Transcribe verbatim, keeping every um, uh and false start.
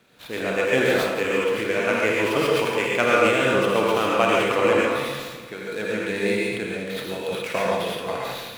en la defensa de los ciberataques rusos, porque cada día nos causan varios problemas. Every day it makes a lot of trouble for us.